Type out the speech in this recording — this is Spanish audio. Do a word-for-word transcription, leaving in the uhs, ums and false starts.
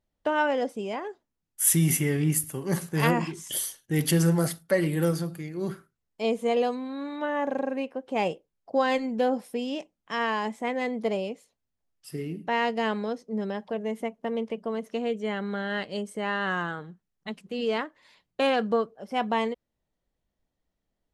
Toda velocidad. Sí, sí he visto. De, Ah, de hecho, eso es más peligroso que... uf. ese es lo más rico que hay. Cuando fui a San Andrés, Sí, pagamos, no me acuerdo exactamente cómo es que se llama esa actividad, pero, vo- o sea, van